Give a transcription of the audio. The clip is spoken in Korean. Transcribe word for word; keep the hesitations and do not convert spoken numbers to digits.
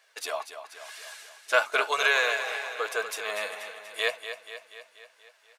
그죠? 자, 그럼 오늘의 벌잔치는 예?